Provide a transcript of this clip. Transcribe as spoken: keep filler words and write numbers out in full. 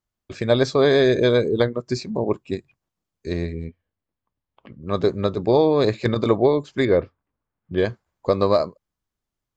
Al final eso es el, el agnosticismo, porque eh, no te, no te puedo, es que no te lo puedo explicar, ¿ya? Cuando va,